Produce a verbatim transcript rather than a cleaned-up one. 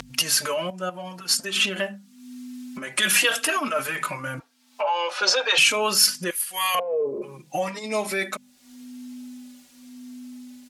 dix secondes avant de se déchirer. Mais quelle fierté on avait quand même. On faisait des choses, des fois, on innovait.